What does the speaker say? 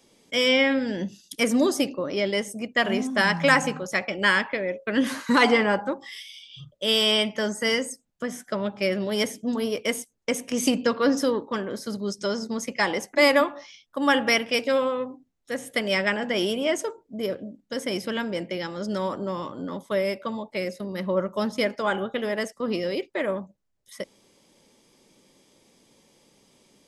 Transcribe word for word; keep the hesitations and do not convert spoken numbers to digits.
Em, es músico y él es guitarrista clásico, o Ah, sea que nada que ver con el vallenato. Eh, entonces, pues como que es muy, es muy es, exquisito con, su, con los- sus gustos musicales, pero como al ver que yo pues tenía ganas de ir y eso, di- pues se hizo el ambiente, digamos, no, no, no fue como que su mejor concierto o algo que lo hubiera escogido ir, pero